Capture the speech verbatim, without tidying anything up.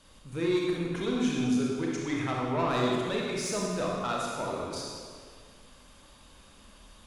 The conclusions at which we have arrived may be summed up as follows.